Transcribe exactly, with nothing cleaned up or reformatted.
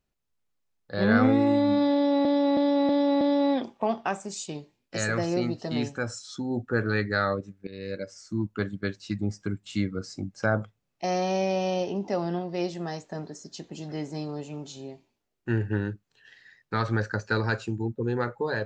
Era um, Hum, com assisti. Esse era um daí eu vi também. cientista super legal de ver, era super divertido, instrutivo, assim, sabe? É, então, eu não vejo mais tanto esse tipo de desenho hoje em dia. Uhum. Nossa, mas Castelo rá tim também marcou